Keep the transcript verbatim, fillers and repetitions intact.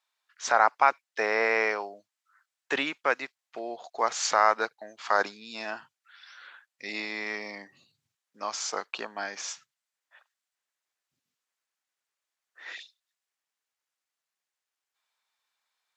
sarapatel, tripa de porco assada com farinha e... Nossa, o que mais?